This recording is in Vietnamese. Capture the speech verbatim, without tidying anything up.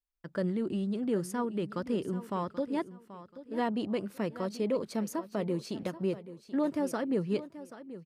Cần lưu ý những điều sau để có thể ứng phó tốt nhất. Gà bị bệnh phải có chế độ chăm sóc và điều trị đặc biệt, luôn theo dõi biểu hiện